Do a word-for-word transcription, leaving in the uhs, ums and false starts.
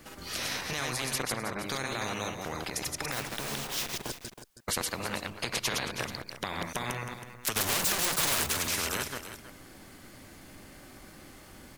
Ne auzim săptămâna viitoare la un nou podcast. Până atunci, o săptămână excelentă. Pam, pam! For the ones who work hard, don't you?